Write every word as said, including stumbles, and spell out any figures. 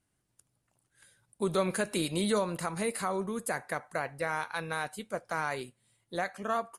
อุดมคตินิยมทำให้เขารู้จักกับปรัชญาอนาธิปไตยและครอบ